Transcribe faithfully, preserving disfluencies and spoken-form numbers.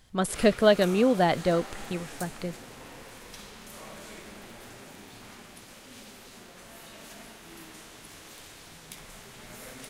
Must cook like a mule, that dope, he reflected.